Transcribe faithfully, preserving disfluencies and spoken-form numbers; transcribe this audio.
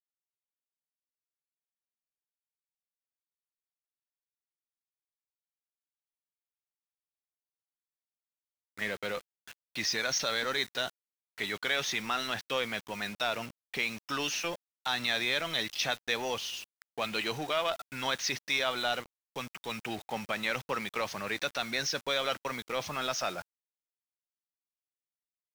Mira, pero quisiera saber ahorita, que yo creo, si mal no estoy, me comentaron que incluso añadieron el chat de voz. Cuando yo jugaba no existía hablar con, con tus compañeros por micrófono. Ahorita también se puede hablar por micrófono en la sala.